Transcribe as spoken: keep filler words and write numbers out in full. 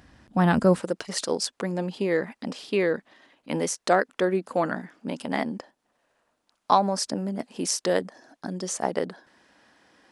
Why not go for the pistols, bring them here and here, in this dark, dirty corner, make an end? Almost a minute he stood, undecided.